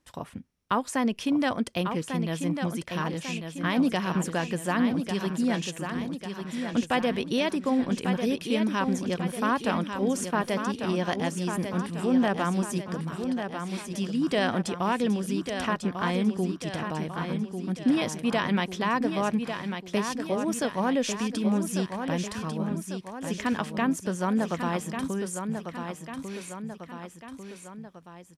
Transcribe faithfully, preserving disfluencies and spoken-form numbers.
Auch seine Kinder und Enkelkinder sind musikalisch. Einige haben sogar Gesang und Dirigieren studiert. Und bei der Beerdigung und im Requiem haben sie ihrem Vater und Großvater die Ehre erwiesen und wunderbar Musik gemacht. Die Lieder und die Orgelmusik taten allen gut, die dabei waren. Und mir ist wieder einmal klar geworden, welche große Rolle spielt die Musik beim Trauern. Sie kann auf ganz besondere Weise trösten.